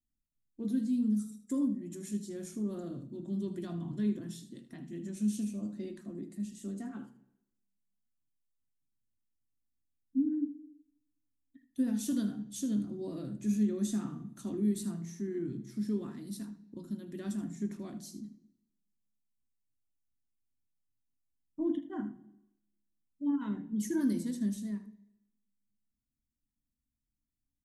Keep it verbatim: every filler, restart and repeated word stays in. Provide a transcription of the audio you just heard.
我最近终于就是结束了我工作比较忙的一段时间，感觉就是是时候可以考虑开始休假了。嗯，对啊，是的呢，是的呢，我就是有想考虑想去出去玩一下，我可能比较想去土耳其。哦，真的啊？哇，你去了哪些城市呀？